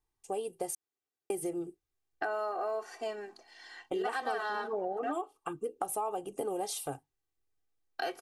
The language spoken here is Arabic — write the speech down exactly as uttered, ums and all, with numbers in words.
شويه دسم لازم. اه اه فهمت. لا اللحمه انا المفرومه هتبقى صعبه جدا وناشفه.